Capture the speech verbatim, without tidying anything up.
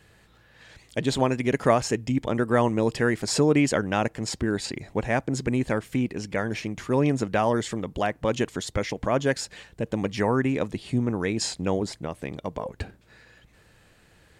I just wanted to get across that deep underground military facilities are not a conspiracy. What happens beneath our feet is garnishing trillions of dollars from the black budget for special projects that the majority of the human race knows nothing about.